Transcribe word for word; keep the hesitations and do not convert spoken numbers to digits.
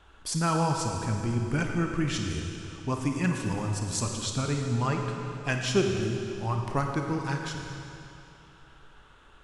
Now also can be better appreciated what the influence of such a study might and should be on practical action.